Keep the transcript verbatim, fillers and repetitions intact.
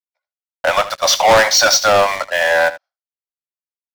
and looked at the scoring system and